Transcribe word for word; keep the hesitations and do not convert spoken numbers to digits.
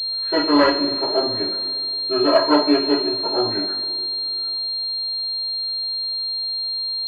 satellite info object. So the appropriate setting for object.